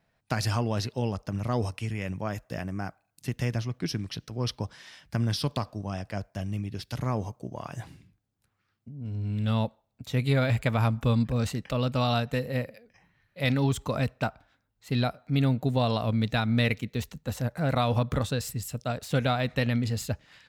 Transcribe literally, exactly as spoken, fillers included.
tai se haluaisi olla tämmöinen rauhakirjeenvaihtaja, niin mä sitten heitän sulle kysymyksen, että voisiko tämmöinen sotakuvaaja käyttää nimitystä rauhakuvaaja? No sekin on ehkä vähän pömpöisi tuolla tavalla, että en usko, että sillä minun kuvalla on mitään merkitystä tässä rauhaprosessissa tai sodan etenemisessä,